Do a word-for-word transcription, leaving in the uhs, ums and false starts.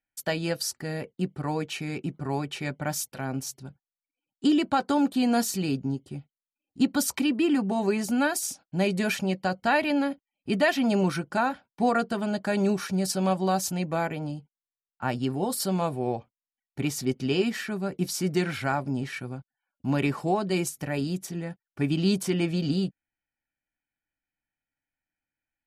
Достоевская и прочее, и прочее пространство. Или потомки и наследники. И поскреби любого из нас, найдешь не татарина и даже не мужика, поротого на конюшне самовластной барыней, а его самого, пресветлейшего и вседержавнейшего, морехода и строителя, повелителя великого,